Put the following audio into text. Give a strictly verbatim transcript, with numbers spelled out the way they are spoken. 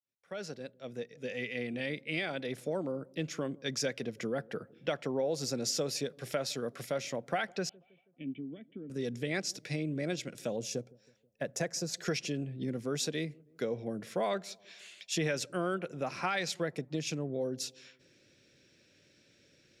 president of the, the A A N A and a former interim executive director. Doctor Rolls is an associate professor of professional practice and director of the Advanced Pain Management Fellowship at Texas Christian University. Go Horned Frogs. She has earned the highest recognition awards